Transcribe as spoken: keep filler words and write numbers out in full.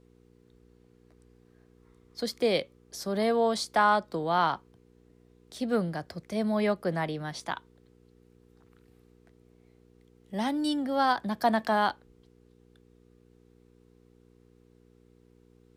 そしてそれをした後は気分がとても良くなりました。ランニングはなかなか